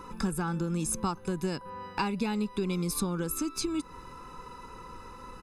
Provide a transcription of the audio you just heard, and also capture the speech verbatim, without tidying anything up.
kazandığını ispatladı. Ergenlik dönemi sonrası tüm